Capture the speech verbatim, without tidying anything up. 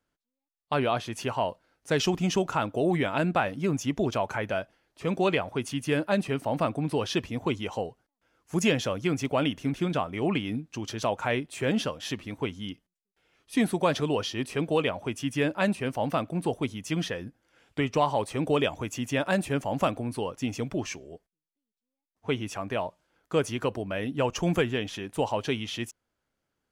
二月二十七号，在收听收看国务院安办应急部召开的全国两会期间安全防范工作视频会议后，福建省应急管理厅厅长刘林主持召开全省视频会议，迅速贯彻落实全国两会期间安全防范工作会议精神，对抓好全国两会期间安全防范工作进行部署。会议强调，各级各部门要充分认识做好这一时期